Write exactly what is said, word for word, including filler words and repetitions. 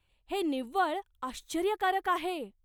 हे निव्वळ आश्चर्यकारक आहे.